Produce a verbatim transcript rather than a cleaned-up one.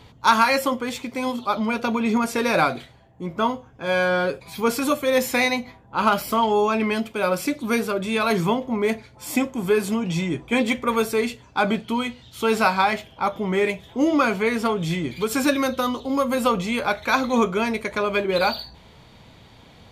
Arraias são peixes que têm um metabolismo acelerado. Então, é, se vocês oferecerem a ração ou o alimento para elas cinco vezes ao dia, elas vão comer cinco vezes no dia. O que eu indico para vocês, habitue suas arraias a comerem uma vez ao dia. Vocês alimentando uma vez ao dia, a carga orgânica que ela vai liberar